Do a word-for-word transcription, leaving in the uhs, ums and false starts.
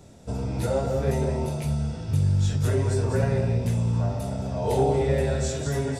Nothing, she brings the rain. Oh yeah, she brings